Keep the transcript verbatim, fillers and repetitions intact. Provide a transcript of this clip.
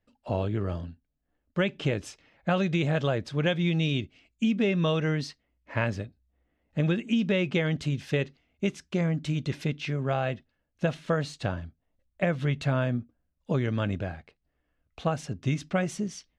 all your own. Brake kits, L E D headlights, whatever you need, eBay Motors has it. And with eBay Guaranteed Fit, it's guaranteed to fit your ride the first time, every time, or your money back. Plus, at these prices,